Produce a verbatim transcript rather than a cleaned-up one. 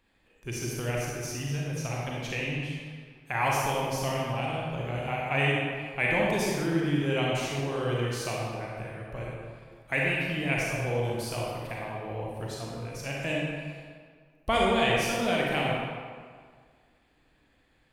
this is the rest of the season. It's not going to change. Al's still in the starting lineup. Like I, I, I don't disagree with you that I'm sure there's some of that there, but I think he has to hold himself accountable for some of this. And, and by the way, some of that account,